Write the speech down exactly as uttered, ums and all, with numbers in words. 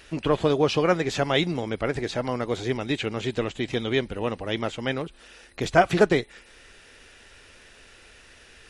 un trozo de hueso grande que se llama istmo, me parece que se llama una cosa así, me han dicho, no sé si te lo estoy diciendo bien, pero bueno, por ahí más o menos, que está, fíjate,